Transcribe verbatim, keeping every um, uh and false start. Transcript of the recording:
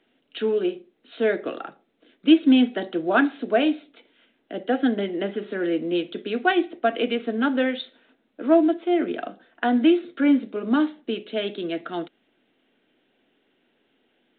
truly circular. This means that the one's waste uh, doesn't necessarily need to be waste, but it is another's raw material. And this principle must be taken account.